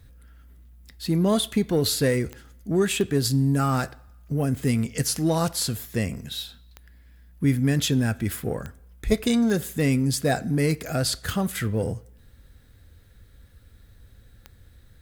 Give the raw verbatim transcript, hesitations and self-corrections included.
See, most people say worship is not one thing. It's lots of things. We've mentioned that before. Picking the things that make us comfortable